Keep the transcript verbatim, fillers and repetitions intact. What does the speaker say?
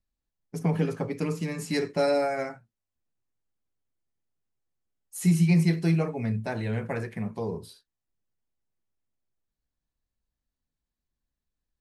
Es como que los capítulos tienen cierta... Sí, siguen cierto hilo argumental y a mí me parece que no todos.